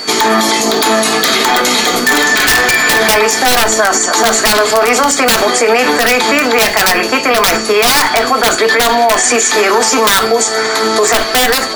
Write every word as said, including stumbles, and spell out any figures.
Καλησπέρα σας. Σας καλωσορίζω στην απόψινή τρίτη διακαναλική τηλεμαχία, έχοντας δίπλα μου ως ισχυρούς συμμάχους τους εκπαίδευτους